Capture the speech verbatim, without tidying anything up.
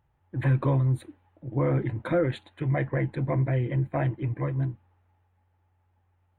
The Gonds were encouraged to migrate to Bombay and find employment.